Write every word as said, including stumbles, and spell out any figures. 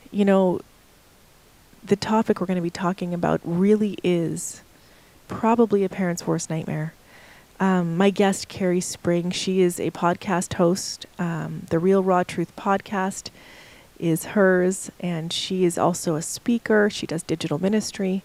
you know, the topic we're going to be talking about really is probably a parent's worst nightmare. Um, my guest, Carrie Spring, she is a podcast host. Um, the Real Raw Truth podcast is hers, and she is also a speaker. She does digital ministry.